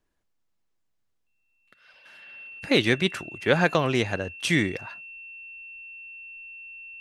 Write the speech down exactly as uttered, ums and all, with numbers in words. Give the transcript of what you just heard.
配角比主角还更厉害的剧啊！